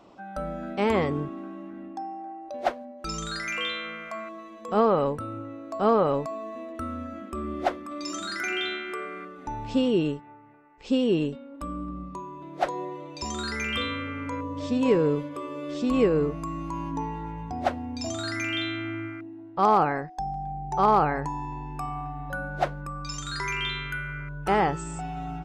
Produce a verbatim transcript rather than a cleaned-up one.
N O O P P Q Q R R S